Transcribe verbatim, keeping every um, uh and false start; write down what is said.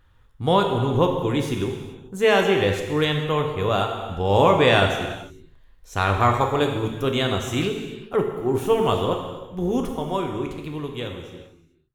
মই অনুভৱ কৰিছিলো যে আজি ৰেষ্টুৰেণ্টৰ সেৱা বৰ বেয়া আছিল। ছাৰ্ভাৰসকলে গুৰুত্ব দিয়া নাছিল আৰু কৰ্ছৰ মাজত বহুত সময় ৰৈ থাকিবলগীয়া হৈছিল।